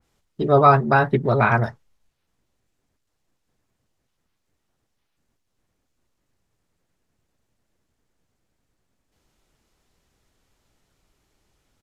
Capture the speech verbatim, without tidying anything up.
ที่ว่าบ้านบ้านสิบกว่าล้านอ่ะ